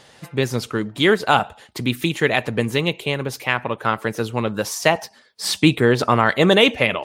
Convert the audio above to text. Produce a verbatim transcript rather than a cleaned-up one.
Business Group gears up to be featured at the Benzinga Cannabis Capital Conference as one of the set speakers on our M and A panel.